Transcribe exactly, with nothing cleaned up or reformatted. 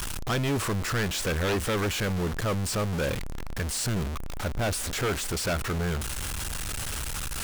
I knew from Trench that Harry Feversham would come someday, and soon. I passed the church this afternoon.